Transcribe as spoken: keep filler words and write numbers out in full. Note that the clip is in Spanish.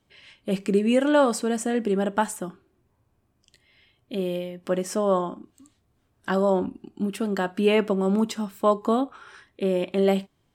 Escribirlo suele ser el primer paso. Eh, por eso hago mucho hincapié, pongo mucho foco eh, en la